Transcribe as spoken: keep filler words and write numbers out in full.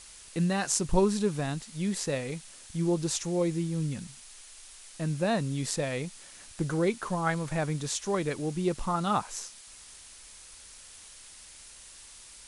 In that supposed event, you say, you will destroy the Union. And then you say, the great crime of having destroyed it will be upon us.